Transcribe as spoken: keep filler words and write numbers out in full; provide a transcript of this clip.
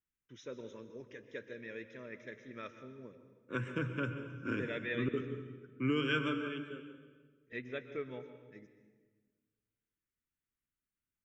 Tout ça dans un gros quatre-quatre américain avec la clim à fond, c'était l'Amérique. Le, le rêve américain. Exactement.